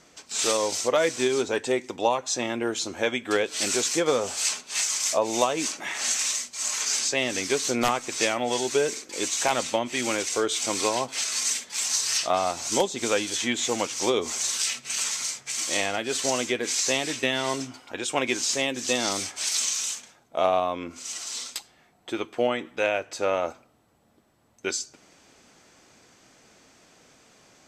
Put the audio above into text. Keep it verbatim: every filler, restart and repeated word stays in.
So what I do is I take the block sander, some heavy grit, and just give a, a light sanding just to knock it down a little bit. It's kind of bumpy when it first comes off, uh, mostly because I just use so much glue. And I just want to get it sanded down. I just want to get it sanded down um, to the point that uh, this